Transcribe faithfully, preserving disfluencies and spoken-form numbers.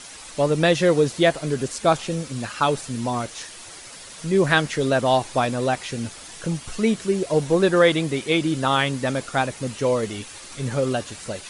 While the measure was yet under discussion in the House in March, New Hampshire led off by an election completely obliterating the eighty-nine Democratic majority in her legislature.